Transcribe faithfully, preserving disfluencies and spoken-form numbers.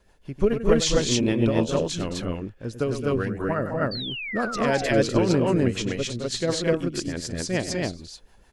He put it question in an indulgent tone, as though they were inquiring, not to add to his own information, but to discover the extent of Sam's.